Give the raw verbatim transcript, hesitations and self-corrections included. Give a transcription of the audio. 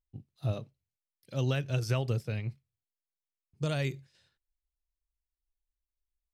uh, a, Le- a Zelda thing. But I,